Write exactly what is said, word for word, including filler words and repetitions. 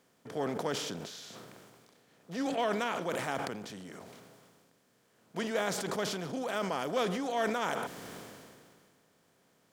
important questions. You are not what happened to you. When you ask the question, who am I? Well, you are not